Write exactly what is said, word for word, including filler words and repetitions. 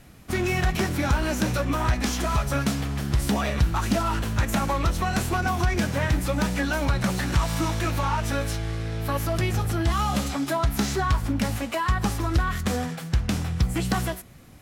Denn jeder kennt, wir alle sind dort mal gestartet. Zwei, ach ja, eins, aber manchmal ist man auch eingepennt und hat gelangweilt auf den Aufzug gewartet. War sowieso zu laut, um dort zu schlafen, ganz egal was man machte. Sich was